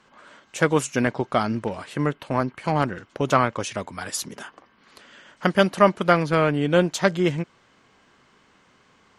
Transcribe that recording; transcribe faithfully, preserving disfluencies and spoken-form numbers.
최고 수준의 국가 안보와 힘을 통한 평화를 보장할 것이라고 말했습니다. 한편 트럼프 당선인은 차기 행...